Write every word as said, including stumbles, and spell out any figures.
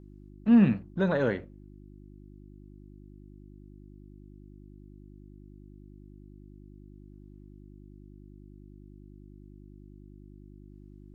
อืมเรื่องอะไรเอ่ย